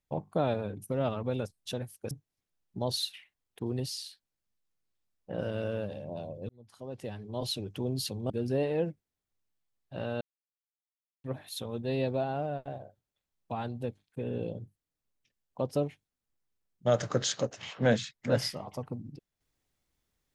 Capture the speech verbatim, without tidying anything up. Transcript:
أتوقع الفرق العربية اللي هتشارك في كأس مصر، تونس، آه المنتخبات يعني مصر وتونس ثم الجزائر، تروح السعودية بقى، وعندك آه قطر. ما اعتقدش قطر. ماشي ماشي. بس أعتقد